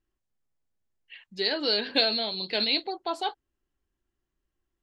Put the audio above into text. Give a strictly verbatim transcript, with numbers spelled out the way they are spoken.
Jesus, não, não quero nem pa- passar